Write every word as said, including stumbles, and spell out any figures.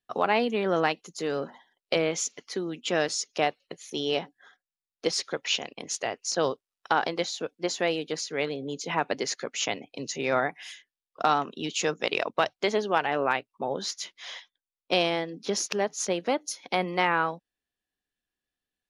What I really like to do is to just get the description instead. So uh, in this this way, you just really need to have a description into your um, YouTube video. But this is what I like most. And just let's save it. And now